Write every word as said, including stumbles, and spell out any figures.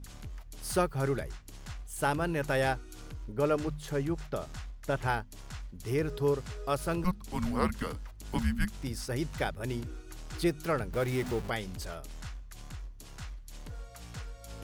सकहरूलाई सामान्यतया गलमुच्छयुक्त तथा धेरथोर असङ्गत अनुहारका अभिव्यक्तिसहितका भनी चित्रण गरिएको पाइन्छ।